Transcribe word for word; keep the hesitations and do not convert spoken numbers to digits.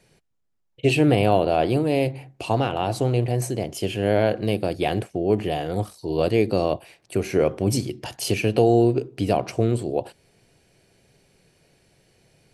其实没有的，因为跑马拉松凌晨四点，其实那个沿途人和这个就是补给，它其实都比较充足。